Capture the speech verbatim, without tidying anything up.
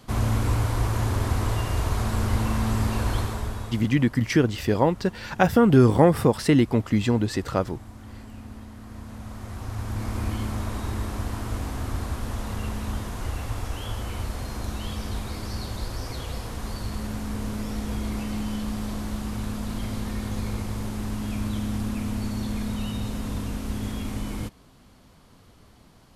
Individus de cultures différentes afin de renforcer les conclusions de ses travaux.